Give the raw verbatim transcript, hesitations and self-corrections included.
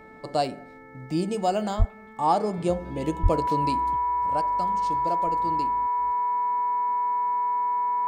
అవుతాయి. దీని వలన ఆరోగ్యం మెరుగుపడుతుంది, రక్తం శుభ్రపడుతుంది.